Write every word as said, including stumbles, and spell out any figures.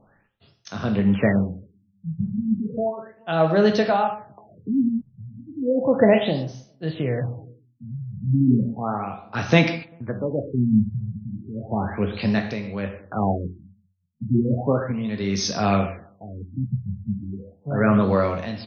one hundred ten. Uh, really took off. Local connections this year. Uh, I think the biggest thing was connecting with uh, the core communities of uh, around the world, and